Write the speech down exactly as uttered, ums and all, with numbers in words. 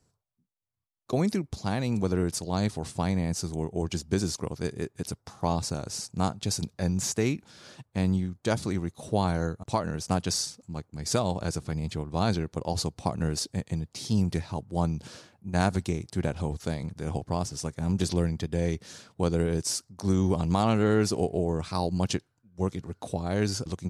going through planning, whether it's life or finances or, or just business growth, it, it, it's a process, not just an end state. And you definitely require partners, not just like myself as a financial advisor, but also partners in, in a team to help one navigate through that whole thing, that whole process. Like I'm just learning today, whether it's glue on monitors or, or how much it work it requires looking